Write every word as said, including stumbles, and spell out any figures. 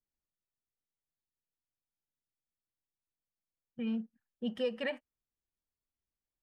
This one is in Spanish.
Sí. ¿Y qué crees?